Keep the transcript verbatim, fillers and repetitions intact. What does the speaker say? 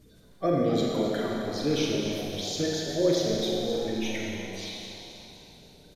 A musical composition for six voices or instruments.